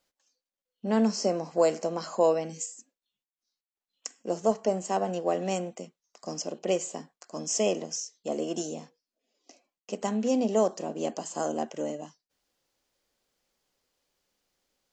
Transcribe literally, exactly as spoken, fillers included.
No nos hemos vuelto más jóvenes. Los dos pensaban igualmente, con sorpresa, con celos y alegría, que también el otro había pasado la prueba.